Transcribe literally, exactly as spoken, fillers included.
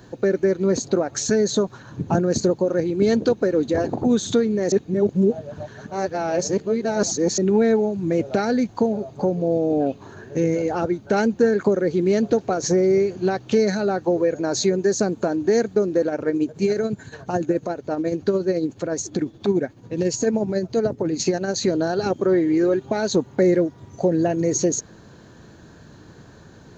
perder nuestro acceso a nuestro corregimiento, pero ya justo en ese ese nuevo metálico como eh, habitante del corregimiento pasé la queja a la Gobernación de Santander, donde la remitieron al Departamento de Infraestructura. En este momento la Policía Nacional ha prohibido el paso, pero con la necesidad